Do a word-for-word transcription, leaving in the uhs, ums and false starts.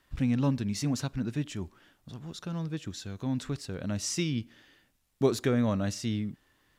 happening in London. You seen what's happened at the vigil? I was like, what's going on at the vigil? So I go on Twitter and I see what's going on. I see